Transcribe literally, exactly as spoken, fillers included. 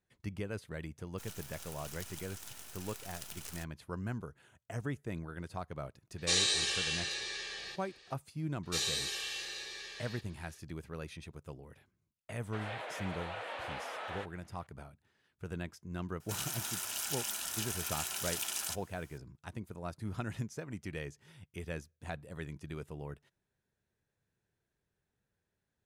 to get us ready to look at the Decalogue, right? To get us to look at the commandments. Remember, everything we're going to talk about today and for the next quite a few number of days, everything has to do with relationship with the Lord. Every single piece of what we're going to talk about for the next number of, well, actually, well, is this a shock, right? A whole catechism. I think for the last two hundred seventy-two days, it has had everything to do with the Lord.